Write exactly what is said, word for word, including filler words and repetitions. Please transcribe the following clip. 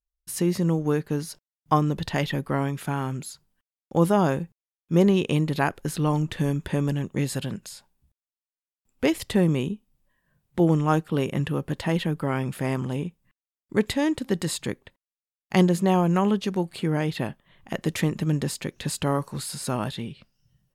seasonal workers on the potato growing farms, although many ended up as long-term permanent residents. Beth Toomey, born locally into a potato growing family, returned to the district and is now a knowledgeable curator at the Trentham District Historical Society.